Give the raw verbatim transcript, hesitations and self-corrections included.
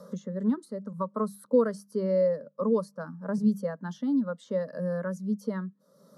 еще вернемся. Это вопрос скорости роста, развития отношений, вообще развития